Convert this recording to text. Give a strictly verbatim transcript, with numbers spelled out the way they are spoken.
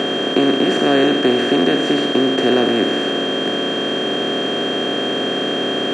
in Israel befindet sich in Tel Aviv.